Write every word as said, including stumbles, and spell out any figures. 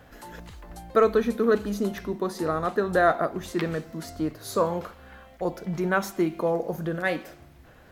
Protože tuhle písničku posílá Natilda a už si jdeme pustit song od Dynasty Call of the Night.